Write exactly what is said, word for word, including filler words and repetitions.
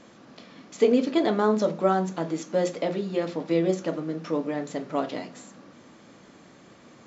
Significant amounts of grants are disbursed every year for various government programs and projects.